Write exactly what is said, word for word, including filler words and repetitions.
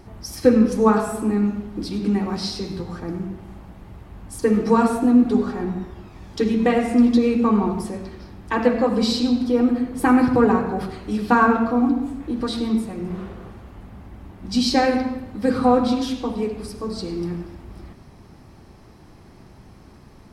Swym własnym dźwignęłaś się duchem. Swym własnym duchem, czyli bez niczyjej pomocy, a tylko wysiłkiem samych Polaków, ich walką i poświęceniem. Dzisiaj wychodzisz po wieku z podziemia.